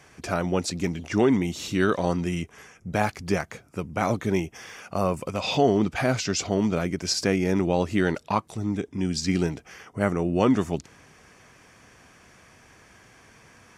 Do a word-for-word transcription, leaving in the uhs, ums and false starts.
Time once again to join me here on the back deck, the balcony of the home, the pastor's home that I get to stay in while here in Auckland, New Zealand. We're having a wonderful